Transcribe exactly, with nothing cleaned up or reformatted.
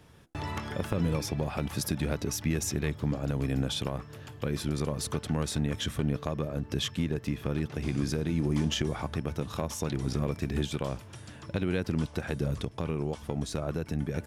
الثامنة صباحا في استديوهات اس بي اس إليكم عناوين النشرة. رئيس الوزراء سكوت موريسون يكشف النقاب عن تشكيلة فريقه الوزاري وينشئ حقيبة خاصة لوزارة الهجرة. الولايات المتحدة تقرر وقف مساعدات بأكثر